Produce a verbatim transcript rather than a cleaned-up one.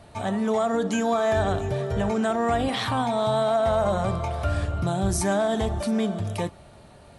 الورد ويا لون الريحان ما زالت منك